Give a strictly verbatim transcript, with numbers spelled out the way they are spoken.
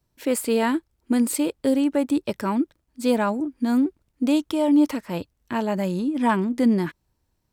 फेसेआ मोनसे ओरैबायदि एकाउन्ट जेराव नों डे केयारनि थाखाय आलादायै रां दोन्नो।